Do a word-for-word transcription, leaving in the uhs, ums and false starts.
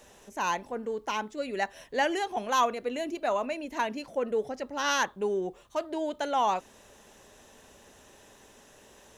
สารคนดูตามช่วยอยู่แล้วแล้วเรื่องของเราเนี่ยเป็นเรื่องที่แบบว่าไม่มีทางที่คนดูเขาจะพลาดดูเขาดูตลอด